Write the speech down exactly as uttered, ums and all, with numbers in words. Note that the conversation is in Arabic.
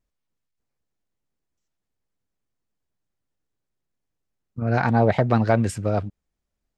لا انا بحب انغمس بقى.